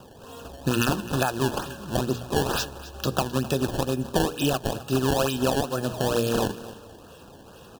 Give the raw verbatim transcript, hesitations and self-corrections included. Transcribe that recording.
la luz, la luz pues, totalmente diferente, y a partir de ahí ya, bueno, pues